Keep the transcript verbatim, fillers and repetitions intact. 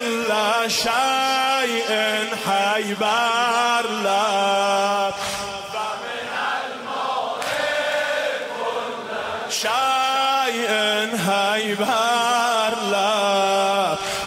لا شيء حيبر لك فمن الموت كل شيء حيبر لك